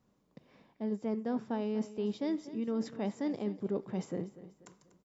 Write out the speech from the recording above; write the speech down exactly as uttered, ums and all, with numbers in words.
Alexandra Fire Stations Eunos Crescent and Buroh Crescent